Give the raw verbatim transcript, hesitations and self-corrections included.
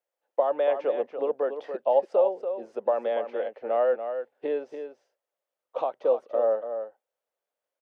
bar manager at Little Bird also is the bar manager at Canard. His cocktails are